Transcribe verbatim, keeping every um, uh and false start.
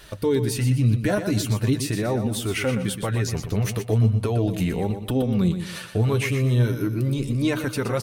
а то и до середины пятой смотреть сериал ну, совершенно бесполезно, потому что он долгий, он томный, он очень не, нехотя